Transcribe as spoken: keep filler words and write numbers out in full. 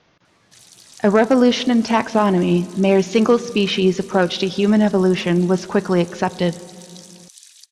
A revolution in taxonomy, Mayer's single-species approach to human evolution, was quickly accepted.